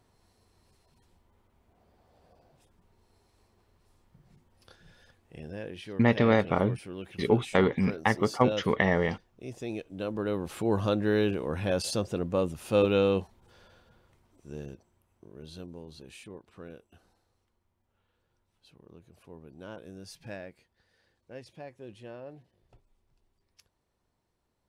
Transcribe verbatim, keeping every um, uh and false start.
And that is your Meadowevo is also an agricultural stuff. area. Anything numbered over four hundred or has something above the photo that resembles a short print. That's what we're looking for, but not in this pack. Nice pack though, John.